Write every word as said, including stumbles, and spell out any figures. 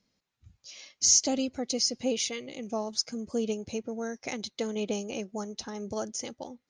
Study participation involves completing paperwork and donating a one-time blood sample.